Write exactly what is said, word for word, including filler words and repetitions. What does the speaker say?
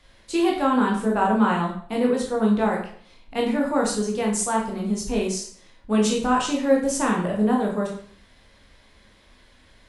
She had gone on for about a mile, and it was growing dark, and her horse was again slackening his pace, when she thought she heard the sound of another horse.